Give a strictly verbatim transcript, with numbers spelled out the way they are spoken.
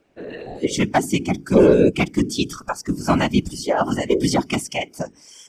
Euh, je vais passer quelques, quelques titres parce que vous en avez plusieurs, vous avez plusieurs casquettes.